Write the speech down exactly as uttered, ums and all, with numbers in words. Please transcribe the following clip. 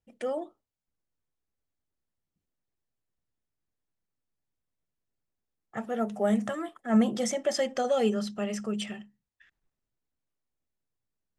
¿Y tú? Ah, pero cuéntame. A mí, yo siempre soy todo oídos para escuchar.